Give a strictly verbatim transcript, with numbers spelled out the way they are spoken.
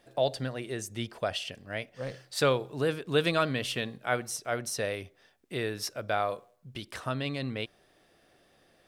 ultimately is the question, right? Right. So live, living on mission, I would I would say, is about becoming and making